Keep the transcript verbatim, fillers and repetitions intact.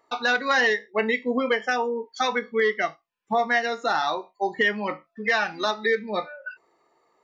แล้วด้วยวันนี้กูเพิ่งไปเข้าเข้าไปคุยกับพ่อแม่เจ้าสาวโอเคหมดทุกอย่างราบรื่นหมด